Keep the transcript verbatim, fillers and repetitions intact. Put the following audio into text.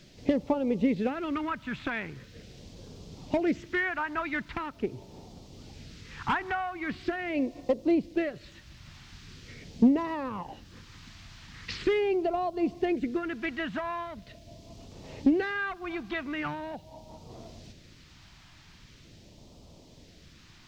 Here in front of me, Jesus, I don't know what you're saying. Holy Spirit, I know you're talking. I know you're saying at least this. Now, seeing that all these things are going to be dissolved, now will you give me all?